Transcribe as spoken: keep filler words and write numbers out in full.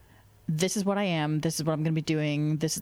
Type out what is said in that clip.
this is what I am. This is what I'm going to be doing. This is